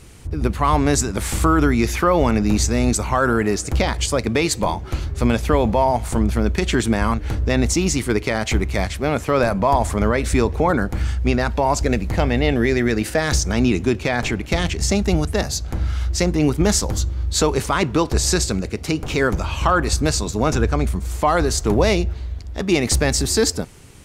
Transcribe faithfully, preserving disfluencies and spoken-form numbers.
The problem is that the further you throw one of these things, the harder it is to catch. It's like a baseball. If I'm going to throw a ball from, from the pitcher's mound, then it's easy for the catcher to catch. But I'm going to throw that ball from the right field corner. I mean, that ball's going to be coming in really, really fast, and I need a good catcher to catch it. Same thing with this. Same thing with missiles. So if I built a system that could take care of the hardest missiles, the ones that are coming from farthest away, that'd be an expensive system.